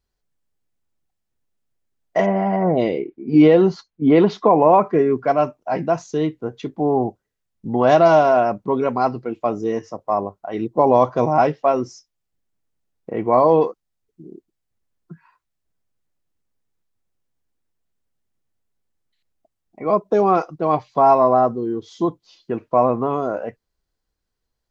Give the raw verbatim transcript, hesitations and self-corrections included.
É, e eles, e eles colocam e o cara ainda aceita. Tipo, não era programado para ele fazer essa fala. Aí ele coloca lá e faz. É igual. É igual tem uma, tem uma fala lá do Yusuke, que ele fala, não, é